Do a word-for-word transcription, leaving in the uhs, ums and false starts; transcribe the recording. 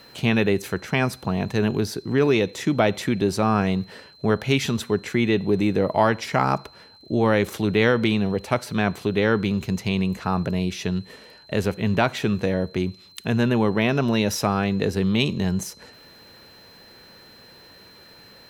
candidates for transplant. And it was really a two by two design where patients were treated with either R CHOP or a fludarabine, a rituximab fludarabine containing combination as an induction therapy. And then they were randomly assigned as a maintenance.